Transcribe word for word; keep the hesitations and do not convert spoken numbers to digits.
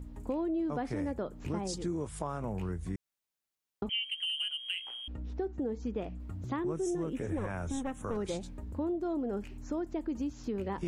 購入場所など伝える。一つの市でさんぶんのいちの中学校でコンドームの装着実習が